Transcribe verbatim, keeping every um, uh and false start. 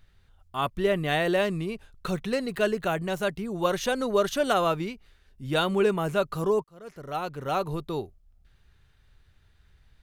आपल्या न्यायालयांनी खटले निकाली काढण्यासाठी वर्षानुवर्षं लावावी, यामुळे माझा खरोखरच राग राग होतो.